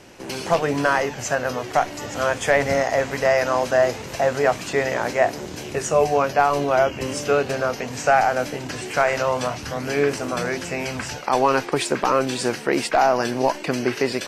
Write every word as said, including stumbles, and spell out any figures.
Probably ninety percent of my practice, and I train here every day and all day, every opportunity I get. It's all worn down where I've been stood and I've been sat and I've been just trying all my, my moves and my routines. I want to push the boundaries of freestyle and what can be physically